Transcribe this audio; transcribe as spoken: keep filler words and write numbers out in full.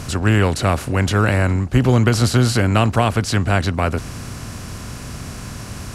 It's a real tough winter, and people and businesses and nonprofits impacted by the